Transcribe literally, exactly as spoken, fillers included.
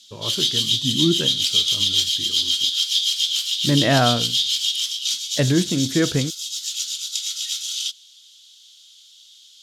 og også gennem de uddannelser, som nu bliver udbudt. Men er, er løsningen flere penge?